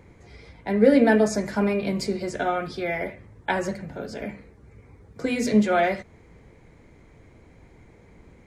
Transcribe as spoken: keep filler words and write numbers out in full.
and really Mendelssohn coming into his own here as a composer. Please enjoy.